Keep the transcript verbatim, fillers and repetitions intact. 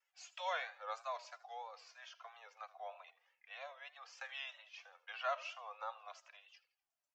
«Стой!» — раздался голос, слишком мне знакомый, и я увидел Савельича, бежавшего нам навстречу.